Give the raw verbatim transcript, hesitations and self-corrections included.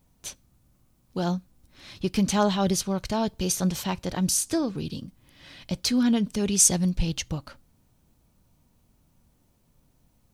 Well, you can tell how this worked out based on the fact that I'm still reading a two hundred thirty-seven page book.